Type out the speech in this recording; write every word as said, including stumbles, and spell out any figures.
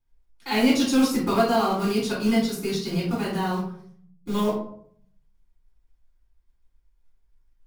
A je niečo, čo už si povedal, alebo niečo iné, čo si ešte nepovedal? No,